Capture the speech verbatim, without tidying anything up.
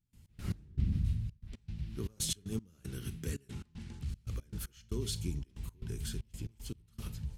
Du warst schon immer eine Rebellin, aber ein Verstoß gegen den Kodex hätte ich dir nicht zugetraut.